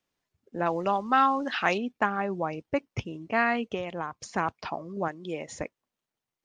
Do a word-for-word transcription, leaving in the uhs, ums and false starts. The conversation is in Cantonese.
流浪貓喺大圍碧田街嘅垃圾桶搵野食